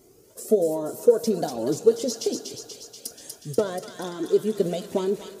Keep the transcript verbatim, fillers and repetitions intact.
for fourteen dollars, which is cheap. But um, if you can make one